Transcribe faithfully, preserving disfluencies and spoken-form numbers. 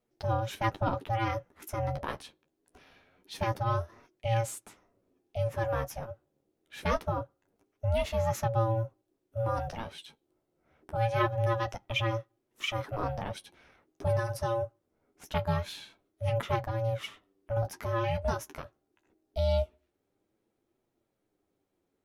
to światło, o które chcemy dbać. Światło jest informacją. Światło niesie ze sobą mądrość. Powiedziałabym nawet, że wszechmądrość, płynącą z czegoś większego niż ludzka jednostka. I